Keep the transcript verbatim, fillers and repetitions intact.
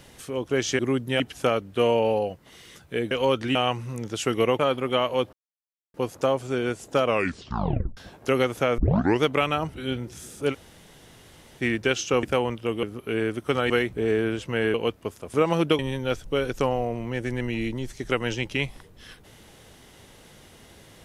W okresie grudnia, lipca do od lipca zeszłego roku ta droga od podstaw stara. Droga została rozebrana z deszczowej, całą drogę wykonali, żeśmy od podstaw. W ramach drogi są między innymi niskie krawężniki.